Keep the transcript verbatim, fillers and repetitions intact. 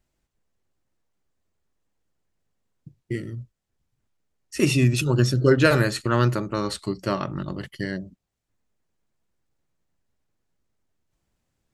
Sì, sì, sì, diciamo che se quel genere sicuramente andrò ad ascoltarmelo perché